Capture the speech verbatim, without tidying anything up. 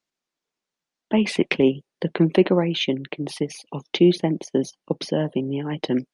Basically, the configuration consists of two sensors observing the item.